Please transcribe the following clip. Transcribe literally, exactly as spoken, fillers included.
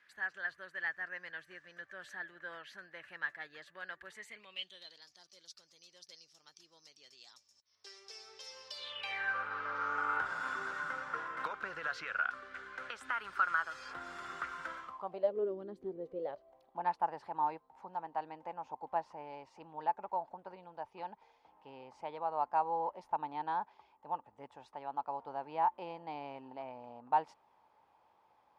Estas las dos de la tarde menos diez minutos. Saludos de Gemma Calles. Bueno, pues es el momento de adelantarte los contenidos del informativo Mediodía. COPE de la Sierra. Estar informado. Con Pilar Bluro, buenas tardes, Pilar. Buenas tardes, Gemma. Hoy fundamentalmente nos ocupa ese simulacro conjunto de inundación que se ha llevado a cabo esta mañana, bueno, que de hecho se está llevando a cabo todavía en el eh, embalse